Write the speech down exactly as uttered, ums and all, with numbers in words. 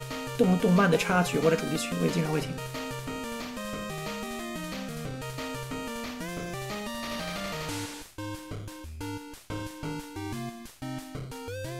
动动漫的插曲或者主题曲，我也经常会听。